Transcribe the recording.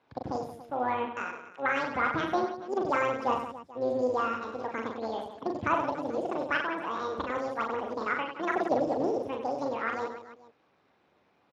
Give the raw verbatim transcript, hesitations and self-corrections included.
the case for uh, live broadcasting, even beyond just news media and digital content creators. I think because of the ease of use of some of these platforms and technologies like the ones that we can offer, I mean, also just the immediate need for engaging your audience